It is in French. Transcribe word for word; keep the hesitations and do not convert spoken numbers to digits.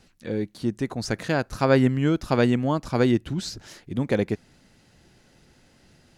euh, qui était consacrée à travailler mieux, travailler moins, travailler tous. Et donc à la question